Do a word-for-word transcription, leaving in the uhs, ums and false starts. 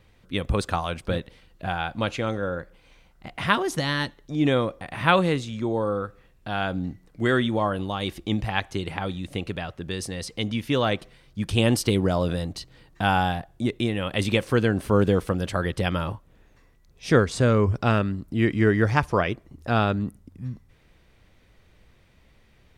you know, post-college, but uh, much younger. How is that, you know, how has your, um, where you are in life impacted how you think about the business? And do you feel like you can stay relevant, uh, you, you know, as you get further and further from the target demo? Sure. So um, you're, you're, you're half right. Um,